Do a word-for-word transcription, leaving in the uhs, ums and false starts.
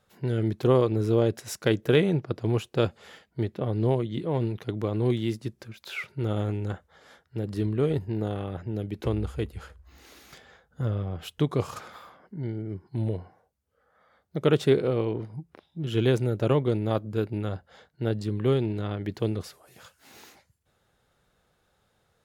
Э, Метро называется SkyTrain, потому что мет- оно, е- он как бы оно ездит на, на- над землей на, на бетонных этих а, штуках. м, мо- Ну, короче, э, железная дорога над, на, над землей на бетонных сваях.